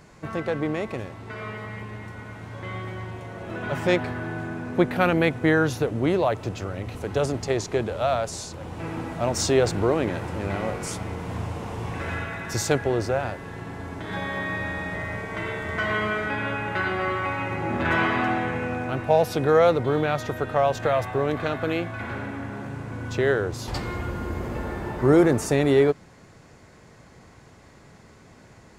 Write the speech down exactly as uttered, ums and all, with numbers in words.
I think I'd be making it. I think we kind of make beers that we like to drink. If it doesn't taste good to us, I don't see us brewing it, you know, it's, it's as simple as that. I'm Paul Segura, the brewmaster for Karl Strauss Brewing Company. Cheers. Brewed in San Diego.